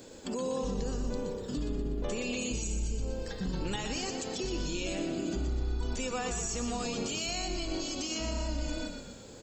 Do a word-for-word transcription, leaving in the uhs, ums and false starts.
Года ты листик на ветке ели, ты восьмой день недели.